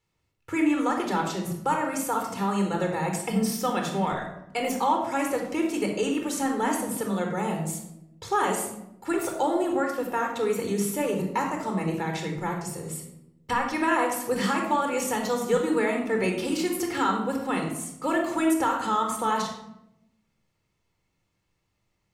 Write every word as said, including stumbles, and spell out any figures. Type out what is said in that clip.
premium luggage options, buttery soft Italian leather bags, and so much more. And is all priced at fifty to eighty percent less than similar brands. Plus, Quince only works with factories that use safe and ethical manufacturing practices. Pack your bags with high-quality essentials you'll be wearing for vacations to come with Quince. Go to quince dot com slash